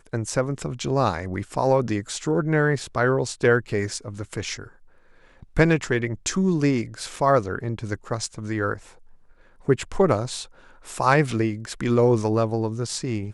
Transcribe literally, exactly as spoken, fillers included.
sixth and seventh of July, we followed the extraordinary spiral staircase of the fissure, penetrating two leagues farther into the crust of the earth, which put us five leagues below the level of the sea.